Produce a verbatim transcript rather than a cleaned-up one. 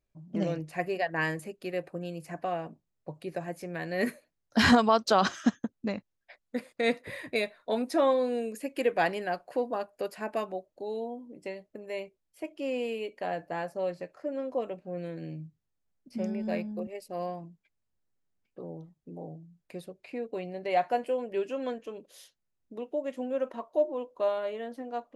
네. 물론 자기가 낳은 새끼를 본인이 잡아 먹기도 하지만은 맞죠. 네. 예. 엄청 새끼를 많이 낳고 막 또 잡아먹고 이제 근데 새끼가 나서 이제 크는 거를 보는 재미가 있고 음. 해서 또 뭐 계속 키우고 있는데 약간 좀 요즘은 좀 '물고기 종류를 바꿔 볼까.' 이런 생각도